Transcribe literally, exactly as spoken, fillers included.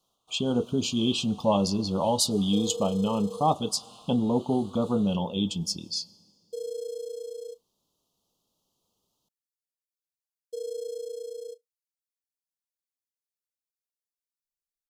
Shared appreciation clauses are also used by nonprofits and local governmental agencies.